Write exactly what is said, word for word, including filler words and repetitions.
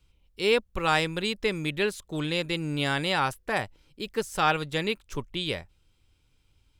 एह् प्राइमरी ते मिडल स्कूलें दे ञ्याणें आस्तै इक सार्वजनक छुट्टी ऐ।